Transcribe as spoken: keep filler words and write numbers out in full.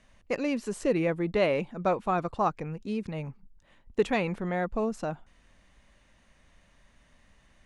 It leaves the city every day about five o'clock in the evening. The train for Mariposa.